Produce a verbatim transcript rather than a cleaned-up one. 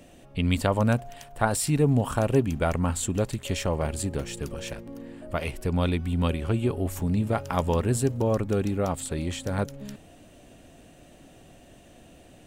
این میتواند تأثیر مخربی بر محصولات کشاورزی داشته باشد و احتمال بیماری‌های عفونی و عوارض بارداری را افزایش دهد